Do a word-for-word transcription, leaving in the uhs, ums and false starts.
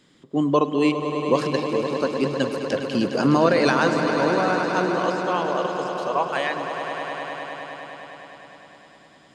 تكون برضو ايه واخد احتياطاتك جدا في التركيب. اما ورق العزل فهو حل اسرع وارخص بصراحه يعني.